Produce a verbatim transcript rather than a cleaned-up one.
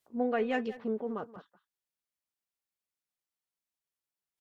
뭔가 이야기 궁금하다.